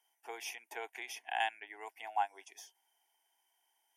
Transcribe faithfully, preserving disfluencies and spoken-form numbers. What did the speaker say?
Persian, Turkish, and European languages.